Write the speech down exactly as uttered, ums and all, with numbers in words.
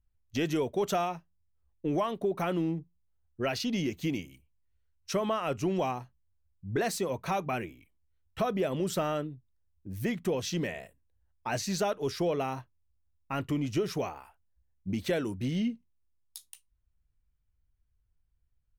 J J Okocha, Nwankwo Kanu, Rashidi Yekini, Choma Ajunwa, Blessing Okagbari, Tobi Amusan, Victor Osimhen, Asisat Oshoala, Anthony Joshua, Mikel Obi,